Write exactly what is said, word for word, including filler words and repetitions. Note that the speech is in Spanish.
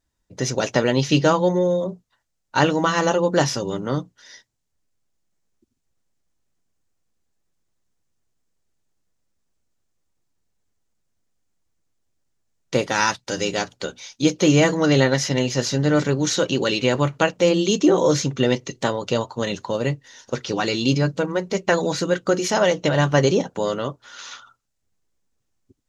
Entonces igual está planificado como algo más a largo plazo, pues, ¿no? Te capto, te capto. ¿Y esta idea como de la nacionalización de los recursos igual iría por parte del litio o simplemente estamos, quedamos como en el cobre? Porque igual el litio actualmente está como súper cotizado en el tema de las baterías, pues, ¿no?